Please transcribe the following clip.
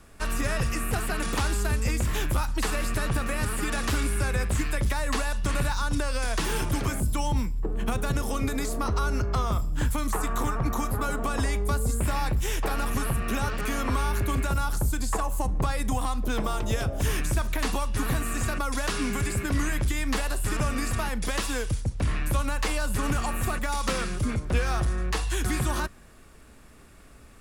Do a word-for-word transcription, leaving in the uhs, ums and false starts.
Ist das eine Punchline? Ich frag mich echt, Alter, wer ist hier der Künstler? Der Typ, der geil rappt oder der andere? Du bist dumm, hör deine Runde nicht mal an, uh. Fünf Sekunden kurz mal überlegt, was ich sag. Danach wirst du platt gemacht und danach ist für dich auch vorbei, du Hampelmann, yeah. Ich hab keinen Bock, du kannst nicht einmal rappen. Würde ich mir Mühe geben, wär das hier doch nicht mal ein Battle, sondern eher so eine Opfergabe, ja. Wieso hat